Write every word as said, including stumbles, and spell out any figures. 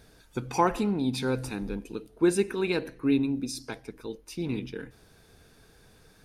The parking meter attendant looked quizzically at the grinning, bespectacled teenager.